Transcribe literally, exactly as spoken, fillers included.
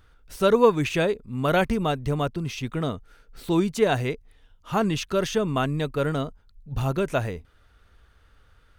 सर्व विषय मराठी माध्यमातून शिकणं सोयीचे आहे हा निष्कर्ष मान्य करणं भागच आहे.